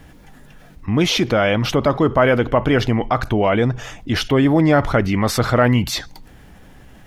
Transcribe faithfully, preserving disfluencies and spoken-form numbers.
Мы считаем, что такой порядок по-прежнему актуален и что его необходимо сохранить.